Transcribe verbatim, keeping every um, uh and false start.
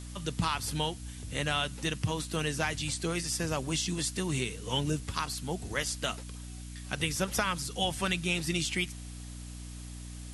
the Pop Smoke, and uh, did a post on his I G stories that says, "I wish you were still here. Long live Pop Smoke. Rest up." I think sometimes it's all fun and games in these streets.